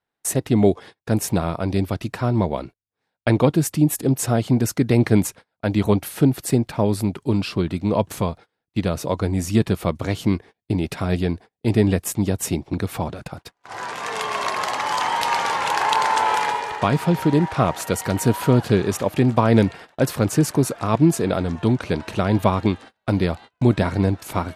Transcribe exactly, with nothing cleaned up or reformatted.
Settimo, ganz nah an den Vatikanmauern. Ein Gottesdienst im Zeichen des Gedenkens an die rund fünfzehntausend unschuldigen Opfer, die das organisierte Verbrechen in Italien in den letzten Jahrzehnten gefordert hat. Beifall für den Papst, das ganze Viertel ist auf den Beinen, als Franziskus abends in einem dunklen Kleinwagen an der modernen Pfarr